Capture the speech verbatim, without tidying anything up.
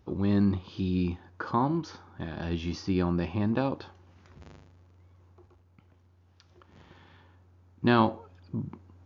when he comes, as you see on the handout. Now,